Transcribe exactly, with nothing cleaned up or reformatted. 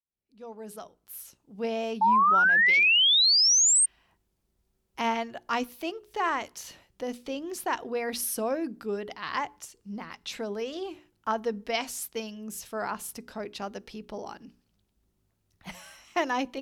your results, where you want to be. And I think that the things that we're so good at naturally are the best things for us to coach other people on. And I think